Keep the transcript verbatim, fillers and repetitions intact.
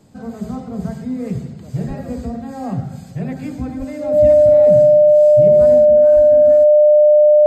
Con nosotros aquí en este torneo, el equipo de Unidos siempre. Y para